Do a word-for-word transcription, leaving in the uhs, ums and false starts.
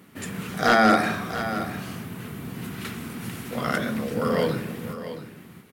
Uh, uh, why in the world?